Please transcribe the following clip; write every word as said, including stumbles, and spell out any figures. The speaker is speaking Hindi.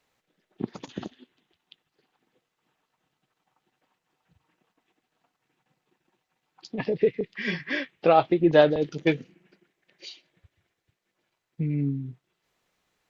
अरे ट्रैफिक ही ज्यादा है तो फिर। हम्म।